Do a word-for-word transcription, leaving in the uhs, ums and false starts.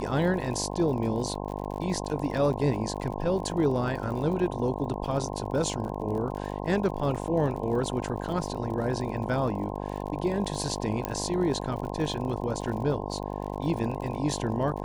the iron and steel mills east of the Alleghenies compelled to rely on limited local deposits of Bessemer ore and upon foreign ores which were constantly rising in value, began to sustain a serious competition with Western mills, even in Eastern markets.